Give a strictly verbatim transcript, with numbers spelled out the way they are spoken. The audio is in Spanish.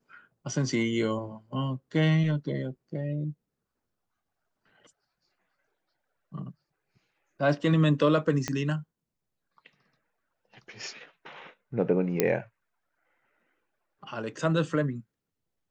Más sencillo. Ok, ok, ok. ¿Sabes quién inventó la penicilina? No tengo ni idea. Alexander Fleming.